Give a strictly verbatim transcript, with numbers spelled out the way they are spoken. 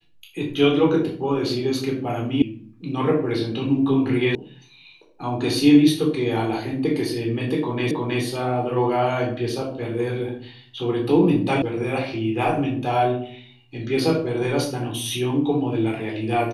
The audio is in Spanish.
Eh, yo lo que te puedo decir es que para mí no representó nunca un riesgo, aunque sí he visto que a la gente que se mete con e con esa droga empieza a perder, sobre todo mental, perder agilidad mental, empieza a perder hasta noción como de la realidad.